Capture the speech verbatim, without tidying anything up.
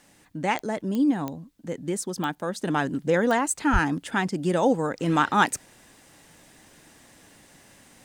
That let me know that this was my first and my very last time trying to get over in my aunt's.